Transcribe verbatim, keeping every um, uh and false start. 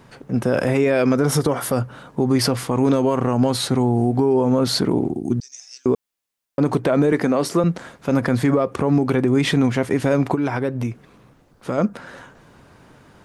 انت هي مدرسة تحفة، وبيسفرونا برا مصر وجوه مصر والدنيا حلوة. انا كنت امريكان اصلا، فانا كان في بقى بروم وجراديويشن ومش عارف ايه، فاهم كل الحاجات دي، فاهم.